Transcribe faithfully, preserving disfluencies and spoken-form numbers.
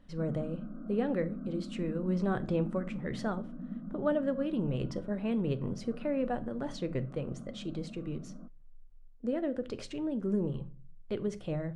were they. The younger, it is true, was not Dame Fortune herself, but one of the waiting maids of her handmaidens who carry about the lesser good things that she distributes. The other looked extremely gloomy. It was Care,